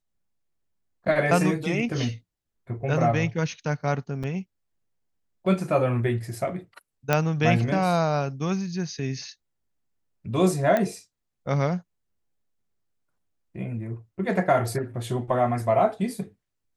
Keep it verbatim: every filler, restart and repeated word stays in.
Cara, Da essa aí eu tive Nubank, também, que eu da Nubank comprava. eu acho que tá caro também. Quanto você tá dando no Bake, você sabe? Da Mais Nubank ou menos? tá doze e dezesseis. Doze reais? Aham. Entendeu. Por que tá caro? Você chegou a pagar mais barato que isso?